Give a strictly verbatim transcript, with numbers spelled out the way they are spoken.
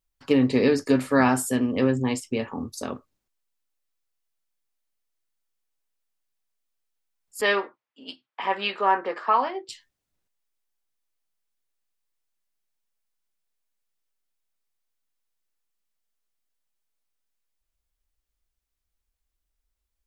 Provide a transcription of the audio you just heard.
get into it. It was good for us and it was nice to be at home. So, so have you gone to college?